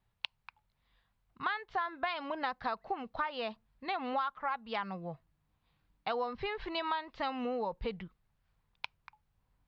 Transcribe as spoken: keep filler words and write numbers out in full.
Mantam bɛn mu na Kakum Kwaeɛ ne mmoakorabea no wɔ. Ɛwɔ mfimfini mantam mu wɔ Pedu.